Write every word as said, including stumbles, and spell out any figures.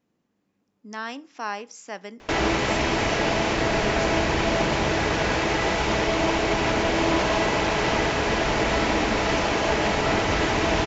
nine five seven